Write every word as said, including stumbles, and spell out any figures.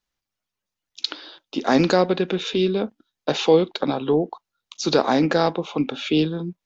Die Eingabe der Befehle erfolgt analog zu der Eingabe von Befehlen